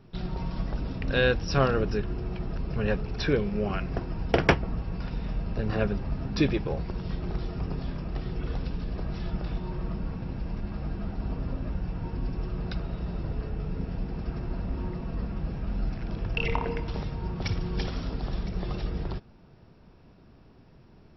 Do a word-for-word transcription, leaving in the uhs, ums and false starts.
It's harder with the when you have two and one than having two people.